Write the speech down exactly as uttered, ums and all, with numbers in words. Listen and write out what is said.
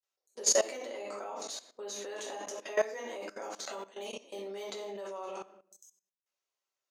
The second aircraft was built at the Peregrine Aircraft Company in Minden, Nevada.